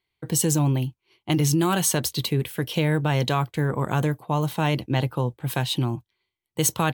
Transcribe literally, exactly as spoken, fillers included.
purposes only and is not a substitute for care by a doctor or other qualified medical professional. This podcast